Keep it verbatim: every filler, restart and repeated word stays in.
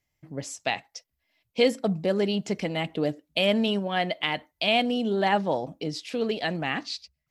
respect. His ability to connect with anyone at any level is truly unmatched.